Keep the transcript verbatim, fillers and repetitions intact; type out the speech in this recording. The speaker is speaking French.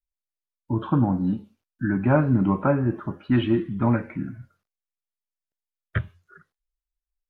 Autrement dit, le gaz ne doit pas être piégé dans la cuve.